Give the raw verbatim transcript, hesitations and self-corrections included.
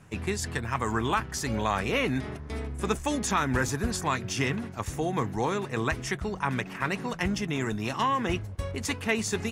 Acres can have a relaxing lie-in. For the full-time residents like Jim, a former Royal Electrical and Mechanical Engineer in the Army, it's a case of the